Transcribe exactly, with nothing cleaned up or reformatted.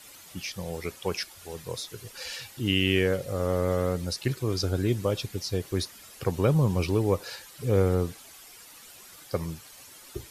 практичного вже точкового досвіду. І е, наскільки ви взагалі бачите це якоюсь проблемою, можливо, е, там